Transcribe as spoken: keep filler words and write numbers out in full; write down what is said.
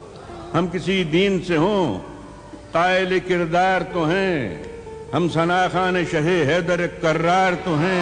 हम किसी दीन से हों कायल किरदार तो हैं, हम सनाखान शहे हैदर कर्रार तो हैं।